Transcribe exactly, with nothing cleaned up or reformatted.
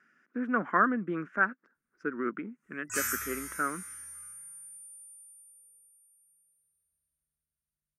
There's no harm in being fat, said Ruby in a deprecating tone.